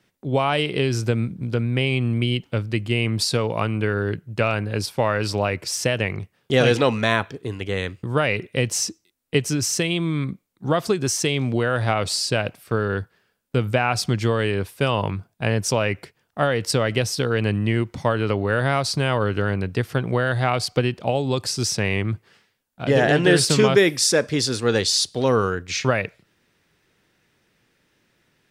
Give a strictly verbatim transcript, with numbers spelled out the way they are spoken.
why is the the main meat of the game so underdone as far as like setting? Yeah, like, there's no map in the game. Right. It's it's the same, roughly the same warehouse set for the vast majority of the film, and it's like, all right, so I guess they're in a new part of the warehouse now, or they're in a different warehouse, but it all looks the same. Uh, yeah, there, and there's, there's two big set pieces where they splurge. Right.